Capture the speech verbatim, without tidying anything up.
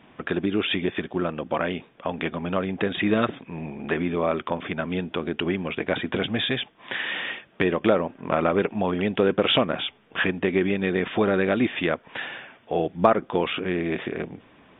porque el virus sigue circulando por ahí, aunque con menor intensidad, debido al confinamiento que tuvimos de casi tres meses, pero claro, al haber movimiento de personas, gente que viene de fuera de Galicia, o barcos eh,